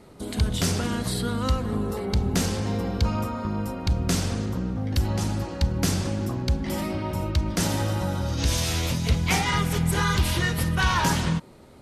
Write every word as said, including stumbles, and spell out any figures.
Touched by sorrow.